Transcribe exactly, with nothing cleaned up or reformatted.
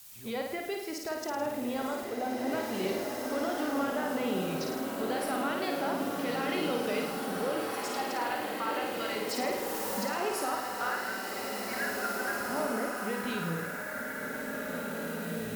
यद्यपि शिष्टाचारक नियमक उल्लंघनक लेल कोनो जुर्माना नहि अछि, मुदा सामान्यतः खिलाड़ी लोकनि गोल्फ शिष्टाचारक पालन करैत छथि जाहिसँ आनंद मे वृद्धि होय।